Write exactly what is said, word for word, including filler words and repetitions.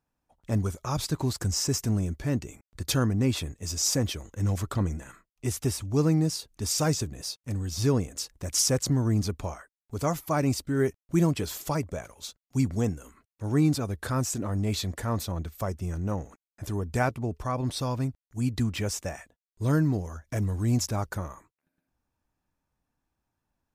And with obstacles consistently impending, determination is essential in overcoming them. It's this willingness, decisiveness, and resilience that sets Marines apart. With our fighting spirit, we don't just fight battles, we win them. Marines are the constant our nation counts on to fight the unknown. And through adaptable problem solving, we do just that. Learn more at marines dot com.